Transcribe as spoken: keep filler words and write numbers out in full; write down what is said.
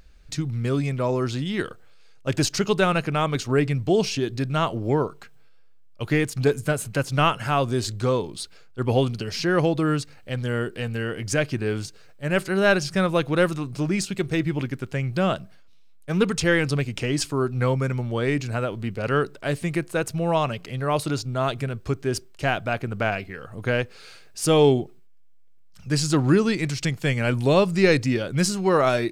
two million dollars a year. Like this trickle-down economics Reagan bullshit did not work. Okay, it's that's that's not how this goes. They're beholden to their shareholders and their and their executives, and after that, it's kind of like whatever the, the least we can pay people to get the thing done. And libertarians will make a case for no minimum wage and how that would be better. I think it's that's moronic, and you're also just not going to put this cat back in the bag here. Okay, so this is a really interesting thing, and I love the idea. And this is where I